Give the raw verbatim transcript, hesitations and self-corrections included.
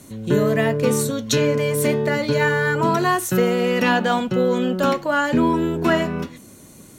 E ora che succede se tagliamo la sfera da un punto qualunque?